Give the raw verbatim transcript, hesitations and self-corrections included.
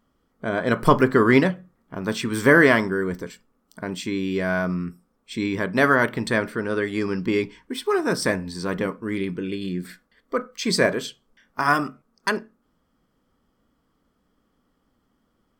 uh, in a public arena, and that she was very angry with it. And she um, she had never had contempt for another human being, which is one of those sentences I don't really believe. But she said it. Um, and